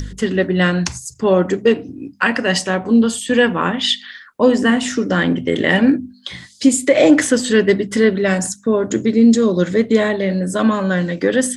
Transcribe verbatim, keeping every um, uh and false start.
bitirilebilen sporcu. Ve arkadaşlar bunda süre var. O yüzden şuradan gidelim. Pistte en kısa sürede bitirebilen sporcu birinci olur ve diğerlerini zamanlarına göre